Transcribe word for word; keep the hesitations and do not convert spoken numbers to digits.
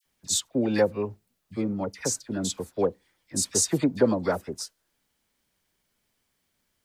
at the school level, doing more testing and so forth in specific demographics.